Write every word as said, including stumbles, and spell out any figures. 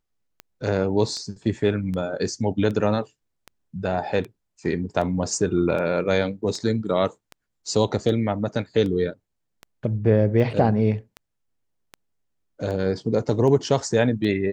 آه بص، في فيلم آه اسمه بليد رانر. ده حلو، في بتاع ممثل آه رايان جوسلينج لو عارف. بس هو كفيلم عامة حلو يعني. طب بيحكي عن آه ايه؟ آه اسمه ده تجربة شخص يعني